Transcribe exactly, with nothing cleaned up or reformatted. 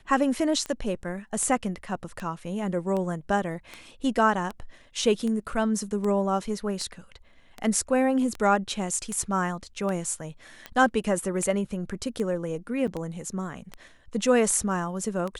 Having finished the paper, a second cup of coffee, and a roll and butter, he got up, shaking the crumbs of the roll off his waistcoat, and squaring his broad chest he smiled joyously, not because there was anything particularly agreeable in his mind. The joyous smile was evoked